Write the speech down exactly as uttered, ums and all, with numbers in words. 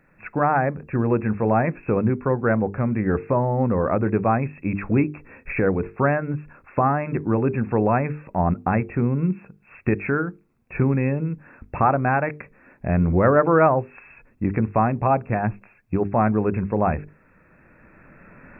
Subscribe to Religion for Life so a new program will come to your phone or other device each week. Share with friends. Find Religion for Life on iTunes, Stitcher, TuneIn, Podomatic, and wherever else you can find podcasts, you'll find Religion for Life.